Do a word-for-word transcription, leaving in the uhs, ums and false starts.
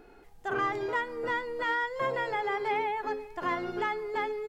Tra la la la la la la la la, tra la la